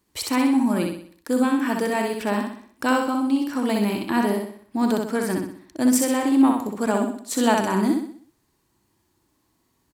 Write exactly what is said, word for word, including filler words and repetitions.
फिथाइ महरै, गोबां हादोरारिफ्रा गाव गावनि खावलायनाय आरो मददफोरजों ओनसोलारि मावख'फोराव सुलाद लानो